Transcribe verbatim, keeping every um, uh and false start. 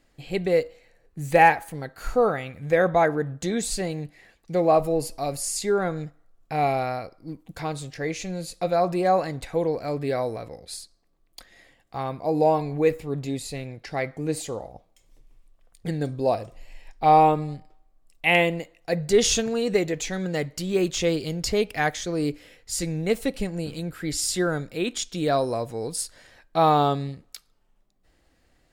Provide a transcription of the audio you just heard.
inhibit that from occurring, thereby reducing the levels of serum uh, concentrations of L D L and total L D L levels, um, along with reducing triglycerol in the blood. Um, and additionally, they determined that D H A intake actually significantly increased serum H D L levels, um,